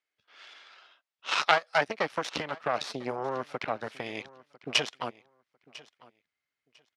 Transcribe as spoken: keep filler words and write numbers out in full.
I I think I first came across your photography just on